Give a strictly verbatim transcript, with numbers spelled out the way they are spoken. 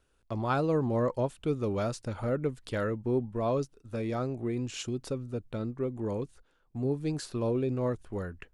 A mile or more off to the west, a herd of caribou browsed the young green shoots of the tundra growth, moving slowly northward.